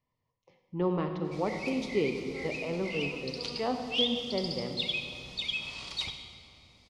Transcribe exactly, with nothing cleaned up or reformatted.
No matter what they did, the elevators just didn't send them.